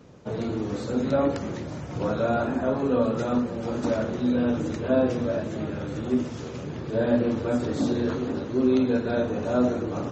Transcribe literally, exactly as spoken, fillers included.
وسلم ولا حول ولا قوة إلا بالله العلي العظيم يا همة الشيخ اذكري لنا بهذا المقام